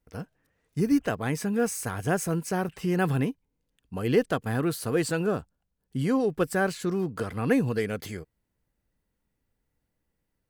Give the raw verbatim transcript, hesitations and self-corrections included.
त यदि तपाईँसँग साझा सञ्चार थिएन भने मैले तपाईँहरू सबैसँग यो उपचार सुरु गर्न नै हुँदैन थियो।